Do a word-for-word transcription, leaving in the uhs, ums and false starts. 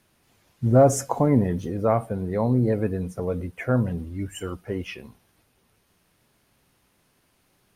Thus coinage is often the only evidence of a determined usurpation.